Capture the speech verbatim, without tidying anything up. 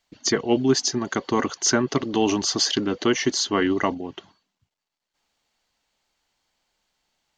те области, на которых Центр должен сосредоточить свою работу.